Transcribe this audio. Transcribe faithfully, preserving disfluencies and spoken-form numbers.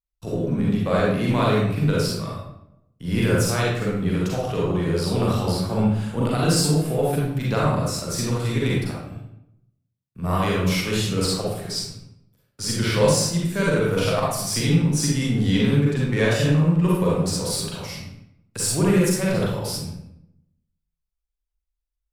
Proben in die beiden ehemaligen Kinderzimmer. Jederzeit könnten ihre Tochter oder ihr Sohn nach Hause kommen und alles so vorfinden wie damals, als sie noch hier gelebt hatten. Marion spricht über das Kopfkissen. Sie beschloss, die Pferdebettwäsche abzuziehen und sie gegen jene mit den Bärchen und Luftballons auszutauschen. Es wurde jetzt kälter draußen.